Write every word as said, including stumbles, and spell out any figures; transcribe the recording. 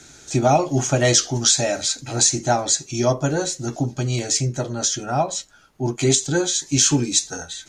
El festival ofereix concerts, recitals i òperes de companyies internacionals, orquestres i solistes.